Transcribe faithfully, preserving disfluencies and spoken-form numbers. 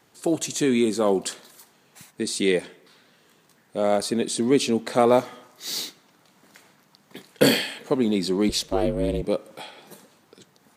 forty-two years old this year. Uh, it's in its original colour. Probably needs a respray really, but